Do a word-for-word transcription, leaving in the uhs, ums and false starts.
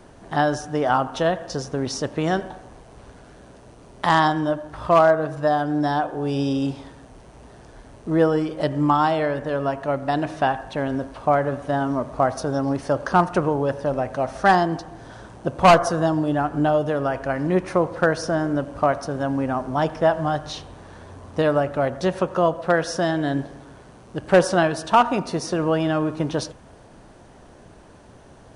as the object, as the recipient, and the part of them that we really admire, they're like our benefactor, and the part of them or parts of them we feel comfortable with, they're like our friend. The parts of them we don't know, they're like our neutral person. The parts of them we don't like that much, they're like our difficult person. And the person I was talking to said, well, you know, we can just